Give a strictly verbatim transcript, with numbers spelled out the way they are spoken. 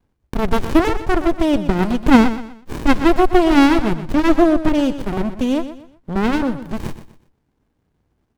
प्रदक्षिणं कुर्वते बालिका सहजतया रज्जोः उपरि चलन्ते मा